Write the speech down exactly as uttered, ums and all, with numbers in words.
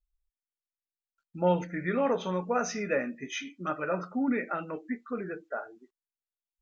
Molti di loro sono quasi identici, ma per alcuni hanno piccoli dettagli.